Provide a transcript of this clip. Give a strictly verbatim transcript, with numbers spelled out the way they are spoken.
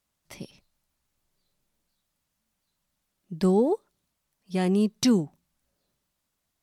थे। दो यानी टू,